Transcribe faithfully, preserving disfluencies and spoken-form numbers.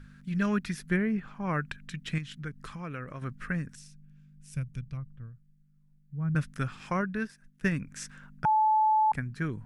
"You know it is very hard to change the color of a prince," said the doctor. "One of the hardest things a can do."